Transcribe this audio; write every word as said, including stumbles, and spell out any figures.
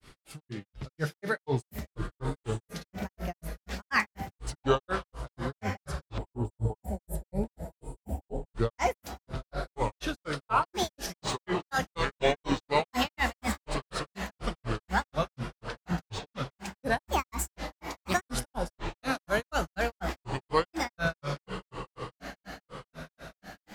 Your favorite host?